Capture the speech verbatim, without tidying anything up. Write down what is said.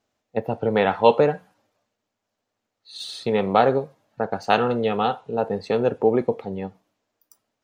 Estas primeras óperas, sin embargo, fracasaron en llamar la atención del público español.